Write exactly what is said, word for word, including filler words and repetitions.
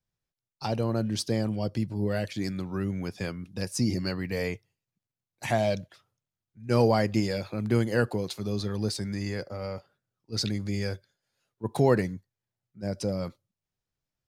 I don't understand why people who are actually in the room with him that see him every day had no idea. I'm doing air quotes for those that are listening the uh, listening via recording that uh,